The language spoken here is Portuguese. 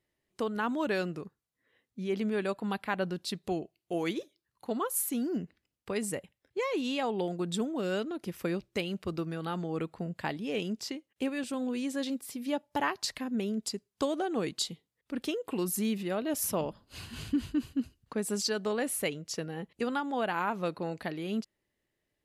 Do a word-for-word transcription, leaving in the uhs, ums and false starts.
tô namorando. E ele me olhou com uma cara do tipo, oi? Como assim? Pois é. E aí, ao longo de um ano, que foi o tempo do meu namoro com o Caliente, eu e o João Luiz, a gente se via praticamente toda noite. Porque, inclusive, olha só, coisas de adolescente, né? Eu namorava com o Caliente